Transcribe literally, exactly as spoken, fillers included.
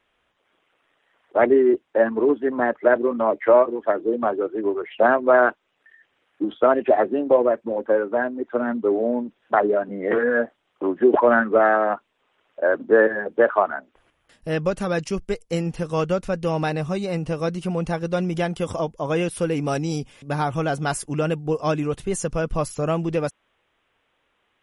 ولی امروز این مطلب رو ناچار رو فضای مجازی گذاشتم و دوستانی که از این بابت معترضن میتونن به اون بیانیه رجوع کنن و بخوانند. با توجه به انتقادات و دامنه های انتقادی که منتقدان میگن که آقای سلیمانی به هر حال از مسئولان عالی رتبه سپاه پاسداران بوده و